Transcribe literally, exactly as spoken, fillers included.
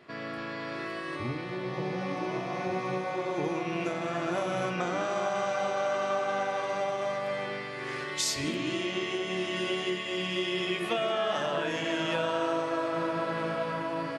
Shivaya.